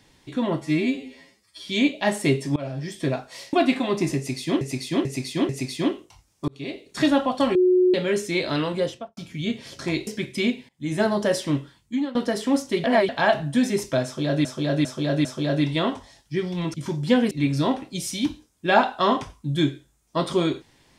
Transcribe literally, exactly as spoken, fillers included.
commenter, qui est A sept, voilà, juste là. On va décommenter cette section, cette section, cette section, cette section. Ok, très important, le H T M L, c'est un langage particulier, très respecter les indentations. Une indentation, c'est égal à deux espaces. Regardez, regardez, regardez, regardez bien. Je vais vous montrer. Il faut bien l'exemple. Ici, là, un, deux. Entre